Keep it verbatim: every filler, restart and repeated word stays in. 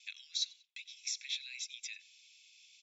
and also Piggy Specialized Eater.